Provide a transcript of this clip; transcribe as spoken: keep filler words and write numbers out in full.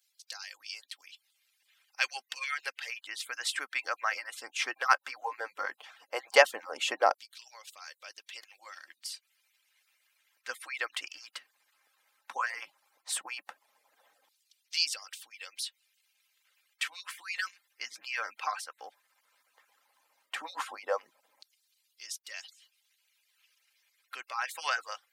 Diary entry. I will burn the pages, for the stripping of my innocence should not be remembered, and definitely should not be glorified by the pen words. The freedom to eat, play, sweep. These aren't freedoms. True freedom is near impossible. True freedom is death. Goodbye forever.